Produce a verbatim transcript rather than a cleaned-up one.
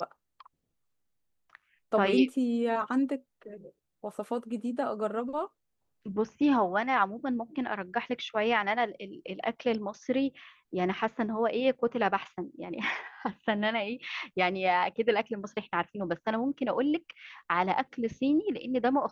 بقى. طب طيب انتي عندك وصفات جديدة اجربها؟ بصي، هو انا عموما ممكن ارجح لك شويه، يعني انا ال ال الاكل المصري يعني حاسه ان هو ايه كتله بحثا يعني حاسه ان انا ايه، يعني اكيد الاكل المصري احنا عارفينه، بس انا ممكن اقول لك على اكل صيني، لان ده